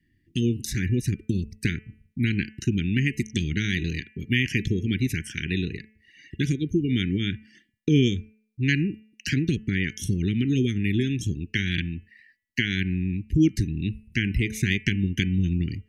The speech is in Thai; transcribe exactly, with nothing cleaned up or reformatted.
เอาสายโทรศัพท์ออกจากนั่นอ่ะคือเหมือนไม่ให้ติดต่อได้เลยอ่ะแบบไม่ให้ใครโทรเข้ามาที่สาขาได้เลยอ่ะแล้วเขาก็พูดประมาณว่าเอองั้นครั้งต่อไปอ่ะขอระมัดระวังในเรื่องของการการพูดถึงการเทคไซส์การเมืองการเมืองหน่อย